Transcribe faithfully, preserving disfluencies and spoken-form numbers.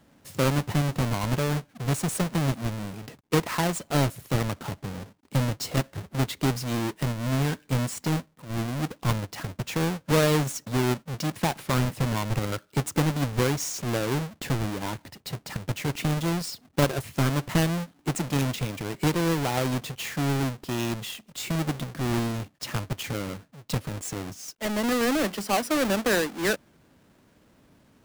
Thermapen thermometer, this is something that you need. It has a thermocouple in the tip, which gives you a near instant read on the temperature, whereas your deep fat frying thermometer, it's going to be very slow to react to temperature changes, but a Thermapen, it's a game changer. It'll allow you to truly gauge to the degree temperature differences. And then Marina, just also remember, you're